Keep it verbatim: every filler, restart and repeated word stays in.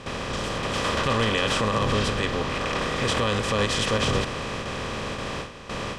Not really, I just want to hop into people. This guy in the face especially.